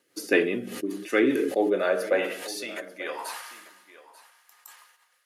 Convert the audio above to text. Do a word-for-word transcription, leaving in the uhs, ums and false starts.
sustaining with trade organized by Seeker Guild.